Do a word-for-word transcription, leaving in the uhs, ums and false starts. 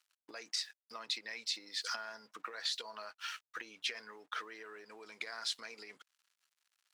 late nineteen eighties and progressed on a pretty general career in oil and gas, mainly